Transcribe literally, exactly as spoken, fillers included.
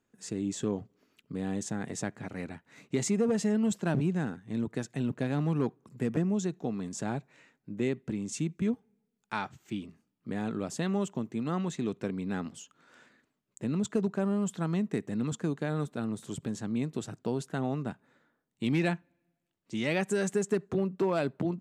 se hizo, vea, esa, esa carrera. Y así debe ser en nuestra vida. En lo que, en lo que hagamos, lo, debemos de comenzar de principio a fin. Vean, lo hacemos, continuamos y lo terminamos. Tenemos que educar a nuestra mente, tenemos que educar a, nuestra, a nuestros pensamientos, a toda esta onda. Y mira, si llegaste hasta este punto, al punto